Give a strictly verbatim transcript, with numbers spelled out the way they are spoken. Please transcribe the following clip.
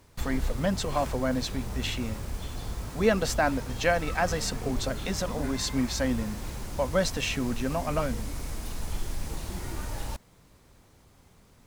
Free for Mental Health Awareness Week this year. We understand that the journey as a supporter isn't always smooth sailing, but rest assured you're not alone.